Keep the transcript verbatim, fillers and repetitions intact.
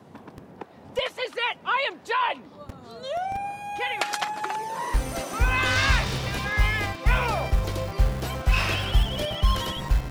This is it! I am done! Get him!